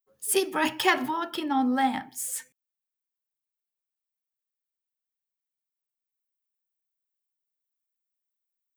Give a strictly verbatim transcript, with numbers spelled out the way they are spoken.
Zebra cat walking on lamps.